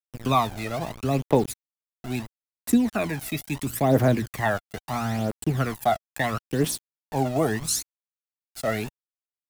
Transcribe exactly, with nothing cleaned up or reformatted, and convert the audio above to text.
blog, you know, a blog post with two hundred fifty to five hundred character, uh, two hundred characters or words, sorry,